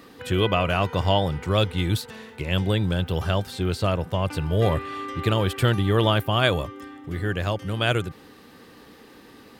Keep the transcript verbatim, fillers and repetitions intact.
two about alcohol and drug use, gambling, mental health, suicidal thoughts, and more, you can always turn to Your Life Iowa. We're here to help no matter the